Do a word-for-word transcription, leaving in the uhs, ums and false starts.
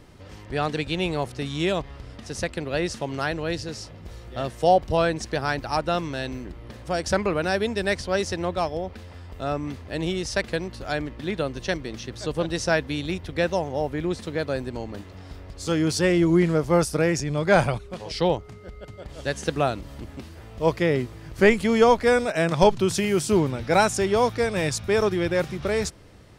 We are in the beginning of the year. It's the second race from nine races, uh, four points behind Adam. And for example, when I win the next race in Nogaro, um, and he is second, I'm leader on the championship. So from this side, we lead together or we lose together in the moment. So you say you win the first race in Nogaro? For sure. That's the plan. Ok, thank you Jochen and hope to see you soon. Grazie Jochen e spero di vederti presto.